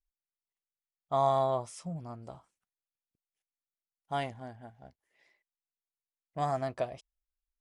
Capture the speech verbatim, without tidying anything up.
ああ、そうなんだ。はいはいはいはい。まあなんか、